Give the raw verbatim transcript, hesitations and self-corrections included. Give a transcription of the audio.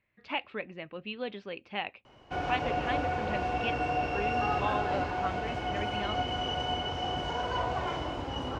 Tech, for example, if you legislate tech, by the time it sometimes gets through all of Congress and everything else,